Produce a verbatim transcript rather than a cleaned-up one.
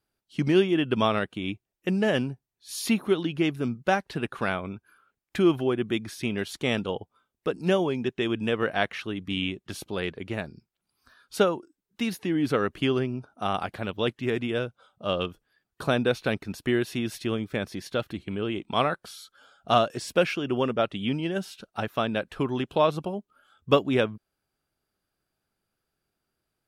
humiliated the monarchy, and then secretly gave them back to the crown to avoid a big scene or scandal, but knowing that they would never actually be displayed again. So these theories are appealing. Uh, I kind of like the idea of clandestine conspiracies stealing fancy stuff to humiliate monarchs, uh, especially the one about the Unionist. I find that totally plausible, but we have